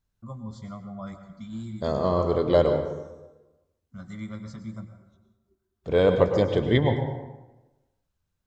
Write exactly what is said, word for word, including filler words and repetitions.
Combo, si no como a discutir y todo. Ah, pero claro. La típica que se pican. Pero era el partido entre primos.